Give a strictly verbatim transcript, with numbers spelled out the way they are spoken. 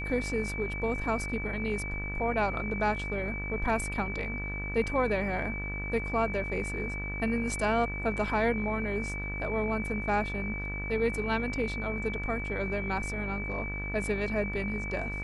Curses which both housekeeper and niece poured out on the bachelor were past counting. They tore their hair, they clawed their faces, and in the style of the hired mourners that were once in fashion, they raised a lamentation over the departure of their master and uncle, as if it had been his death.